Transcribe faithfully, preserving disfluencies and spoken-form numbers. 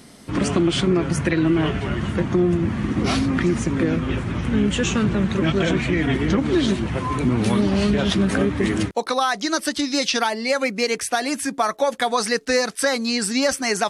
Просто машина обстрелянная, поэтому, в принципе... Ну, ничего, что он там труп лежит. Труп лежит? Ну, он же накрытый. Около одиннадцати вечера, левый берег столицы, парковка возле ТРЦ. Неизвестные из